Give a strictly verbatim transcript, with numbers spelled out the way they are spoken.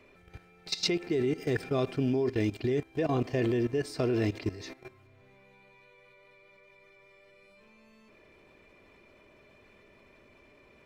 Çiçekleri eflatun mor renkli ve anterleri de sarı renklidir.